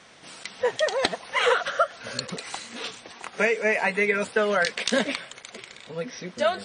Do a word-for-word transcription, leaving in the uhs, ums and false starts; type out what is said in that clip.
Wait, wait, I think it'll still work. I'm like super. Don't